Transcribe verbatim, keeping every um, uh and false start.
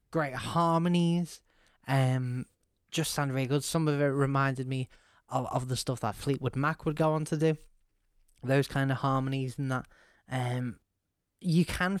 great harmonies, um, just sounded very good. Some of it reminded me of, of the stuff that Fleetwood Mac would go on to do, those kind of harmonies and that. Um, you can